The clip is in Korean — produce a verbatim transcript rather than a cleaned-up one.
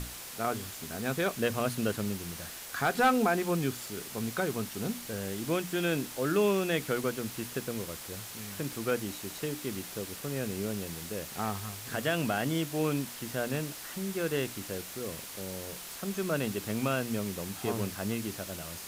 나와주셨습니다. 안녕하세요. 네, 반갑습니다. 전민기입니다. 가장 많이 본 뉴스 뭡니까 이번 주는? 네, 이번 주는 언론의 결과 좀 비슷했던 것 같아요. 음. 큰 두 가지 이슈, 체육계 미투하고 손혜원 의원이었는데 아하. 가장 많이 본 기사는 한겨레 기사였고요. 어, 삼 주 만에 이제 백만 명이 넘게 아. 본 단일 기사가 나왔습니다.